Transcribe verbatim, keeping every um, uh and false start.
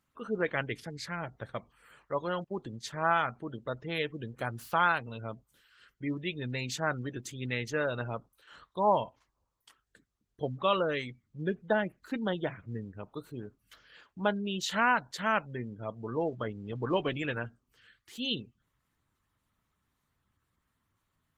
ก็คือรายการเด็กสร้างชาตินะครับ เราก็ต้องพูดถึงชาติ พูดถึงประเทศ พูดถึงการสร้างนะครับ building the nation with the teenager นะครับ ก็ ผมก็เลยนึกได้ขึ้นมาอย่างหนึ่งครับ ก็คือ มันมีชาติชาติหนึ่งครับ บนโลกใบนี้ บนโลกใบนี้เลยนะ ที่